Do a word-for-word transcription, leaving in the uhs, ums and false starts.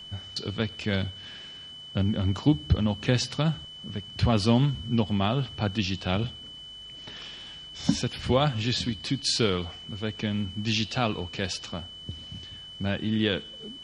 avec euh, un, un groupe, un orchestre, avec trois hommes, normal, pas digital. Cette fois, je suis toute seule avec un digital orchestre. Mais il y a